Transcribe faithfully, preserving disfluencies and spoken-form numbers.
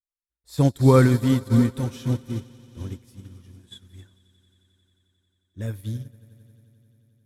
Sans toi le vide m'eût enchanté dans l'exil où je me souviens. La vie